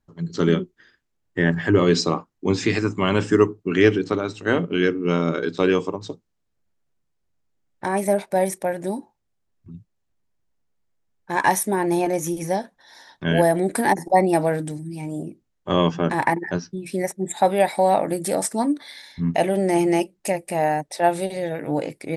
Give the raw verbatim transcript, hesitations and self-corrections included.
من ايطاليا. يعني حلو قوي الصراحه. وانت في حتت معينه في اوروب غير ايطاليا عايز تروحيها، غير آه، ايطاليا وفرنسا؟ عايزة اروح باريس برضو. اسمع ان هي لذيذة. ايوه. وممكن اسبانيا برضو يعني. اه فعلا. انا بس. في ناس من صحابي راحوها اوريدي اصلا. مم. قالوا ان هناك كترافل